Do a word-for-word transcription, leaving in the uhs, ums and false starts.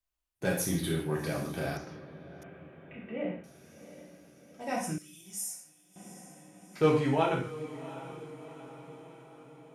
That seems to have worked out in the past. It did. I got some bees. So if you want to